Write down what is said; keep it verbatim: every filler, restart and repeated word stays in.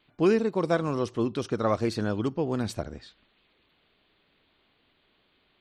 ¿Puedes recordarnos los productos que trabajáis en el grupo? Buenas tardes.